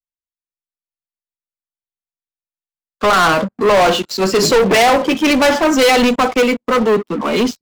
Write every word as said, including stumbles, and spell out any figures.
Claro, lógico. Se você souber o que, que ele vai fazer ali com aquele produto, não é isso?